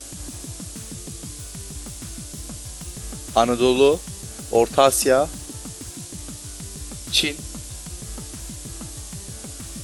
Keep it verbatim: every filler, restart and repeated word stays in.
Anadolu, Orta Asya, Çin,